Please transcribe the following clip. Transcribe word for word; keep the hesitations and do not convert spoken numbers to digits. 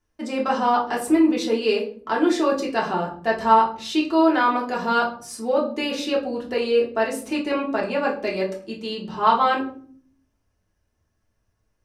औरङ्गजेबः अस्मिन् विषये अनुशोचितः तथा शिको नामकः स्वोद्देश्यपूर्तये परिस्थितिं पर्यवर्तयत् इति भावान्